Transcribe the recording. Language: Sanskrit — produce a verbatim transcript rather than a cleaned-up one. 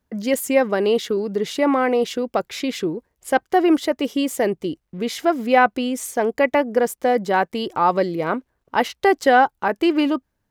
राज्यस्य वनेषु दृश्यमाणेषु पक्षिषु सप्तविंशतिः सन्ति, विश्वव्यापि संकटग्रस्त जाति आवल्याम्, अष्ट च अतिविलुप्ताः